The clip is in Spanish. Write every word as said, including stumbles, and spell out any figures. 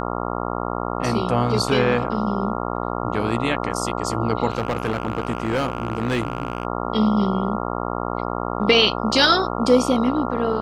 Entonces, sí, yo, uh-huh. yo diría que sí, que sí es un deporte aparte de la competitividad, ¿me entendéis? Uh-huh. Ve, yo, yo decía mismo, pero